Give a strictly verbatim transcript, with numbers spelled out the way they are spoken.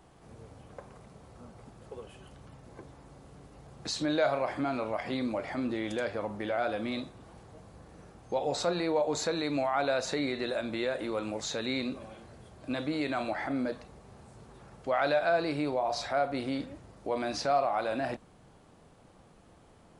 بسم الله الرحمن الرحيم والحمد لله رب العالمين وأصلي وأسلم على سيد الأنبياء والمرسلين نبينا محمد وعلى آله وأصحابه ومن سار على نهج